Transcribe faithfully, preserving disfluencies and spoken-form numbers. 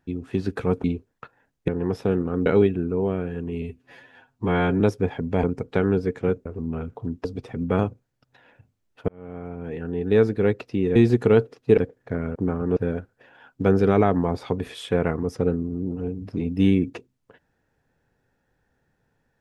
وفي ذكريات ليه. يعني مثلا عنده قوي اللي هو يعني مع الناس بتحبها، انت بتعمل ذكريات لما كنت الناس بتحبها. ف يعني ليا ذكريات كتير، في ذكريات كتير ك- مع ناس. بنزل ألعب مع أصحابي في الشارع مثلا. دي, دي